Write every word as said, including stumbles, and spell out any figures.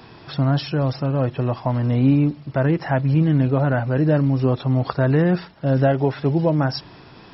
سنشر آثار آیت الله خامنه‌ای برای تبیین نگاه رهبری در موضوعات مختلف در گفتگو با مسئول